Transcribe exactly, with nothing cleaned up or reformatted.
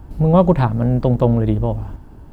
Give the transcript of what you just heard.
มึงว่ากูถามมันตรงๆเลยดีป่าววะ